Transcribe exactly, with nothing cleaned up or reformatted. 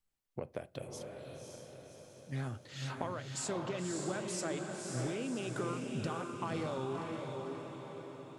what that does. Yeah. All right. So again, your website, waymaker dot io.